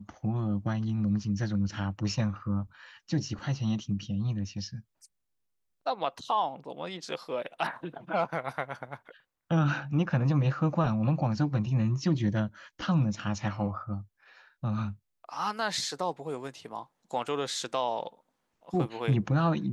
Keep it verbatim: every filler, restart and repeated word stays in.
普洱观音龙井这种茶不限喝，就几块钱也挺便宜的。其实，那么烫，怎么一直喝呀？嗯、你可能就没喝惯，我们广州本地人就觉得烫的茶才好喝。嗯、啊，那食道不会有问题吗？广州的食道会不，不会？你不要